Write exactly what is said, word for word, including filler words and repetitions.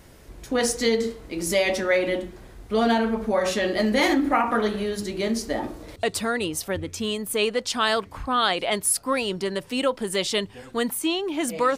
twisted, exaggerated, blown out of proportion, and then improperly used against them. Attorneys for the teen say the child cried and screamed in the fetal position when seeing his birth